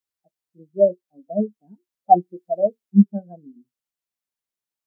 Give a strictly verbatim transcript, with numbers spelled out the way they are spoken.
Excludeix el delta quan s'ofereix un pagament.